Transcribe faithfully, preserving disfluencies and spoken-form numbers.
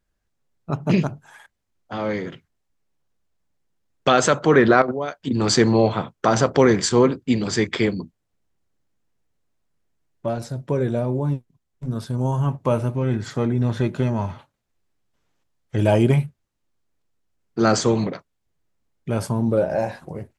A ver, pasa por el agua y no se moja, pasa por el sol y no se quema. Pasa por el agua y no se moja, pasa por el sol y no se quema. El aire, La sombra. la sombra. Ah, güey.